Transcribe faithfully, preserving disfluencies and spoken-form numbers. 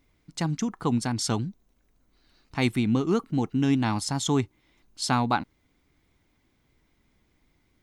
chăm chút không gian sống. Thay vì mơ ước một nơi nào xa xôi, sao bạn